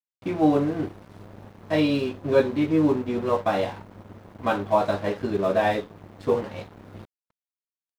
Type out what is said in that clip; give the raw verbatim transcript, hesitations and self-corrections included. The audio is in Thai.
พี่วุ้นไอเงินที่พี่วุ้นยืมเราไปอ่ะมันพอจะใช้คืนเราได้ช่วงไหน